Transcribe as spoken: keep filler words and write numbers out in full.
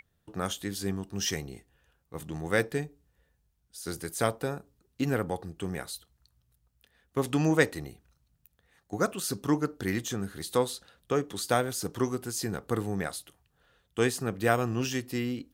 от нашите взаимоотношения в домовете, с децата и на работното място. В домовете ни. Когато съпругът прилича на Христос, той поставя съпругата си на първо място. Той снабдява нуждите й